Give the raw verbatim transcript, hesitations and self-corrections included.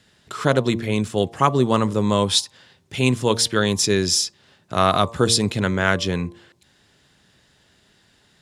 Incredibly painful, probably one of the most painful experiences uh, a person can imagine.